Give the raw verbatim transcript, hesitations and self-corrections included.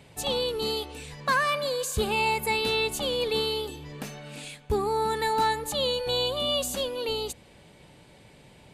记你，把你写在日记里，不能忘记你心里。